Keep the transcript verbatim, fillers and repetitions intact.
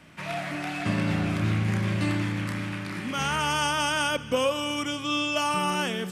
My boat of life